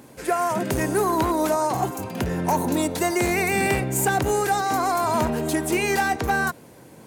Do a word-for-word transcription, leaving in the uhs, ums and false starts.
جات نورا آخ میدلی صبورا که تیرت